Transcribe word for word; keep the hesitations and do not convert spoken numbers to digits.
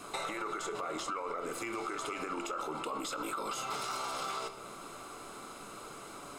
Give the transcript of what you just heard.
Quiero que sepáis lo agradecido que estoy de luchar junto a mis amigos.